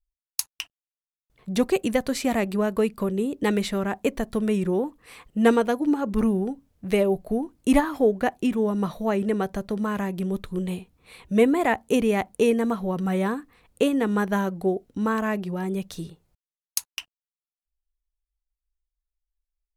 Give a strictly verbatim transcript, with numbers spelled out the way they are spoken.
Njũkĩ ithatũ cia rangi wa ngoikoni na mĩcora ĩtatũ mĩirũ na mathagu ma buruu theũku irahũnga irũa mahũa-inĩ matatũ ma rangi mũtune. Mĩmera ĩrĩa ĩna mahũa maya ĩna mathangũ ma rangi wa nyeki.